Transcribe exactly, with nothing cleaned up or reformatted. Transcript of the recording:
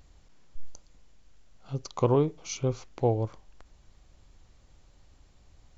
открой шеф повар